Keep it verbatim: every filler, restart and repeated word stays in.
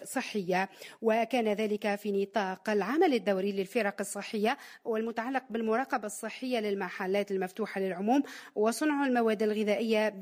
صحية، وكان ذلك في نطاق العمل الدوري للفرق الصحية والمتعلق بالمراقبة الصحية للمحلات المفتوحة للعموم وصنع المواد الغذائية